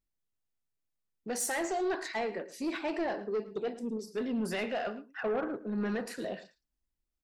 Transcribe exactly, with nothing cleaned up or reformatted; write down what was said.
بس عايزه اقول لك حاجه، في حاجه بجد بجد بالنسبه لي مزعجه قوي، حوار لما مات في الاخر.